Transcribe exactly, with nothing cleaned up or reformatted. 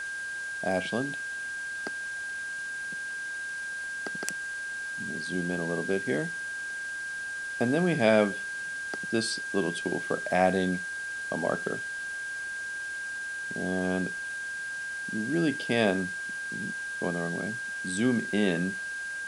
Ashland. Zoom in a little bit here. And then we have this little tool for adding a marker. And you really can, going the wrong way, zoom in